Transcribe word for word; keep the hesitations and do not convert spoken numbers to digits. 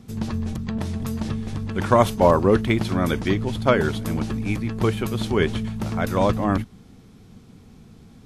The crossbar rotates around a vehicle's tires, and with an easy push of a switch, the hydraulic arms